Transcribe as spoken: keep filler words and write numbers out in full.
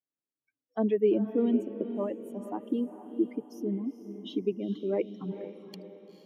Under the influence of the poet Sasaki Fukitsuma, she began to write tanka.